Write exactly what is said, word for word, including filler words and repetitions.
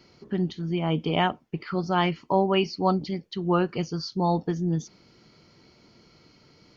open to the idea because I've always wanted to work as a small business.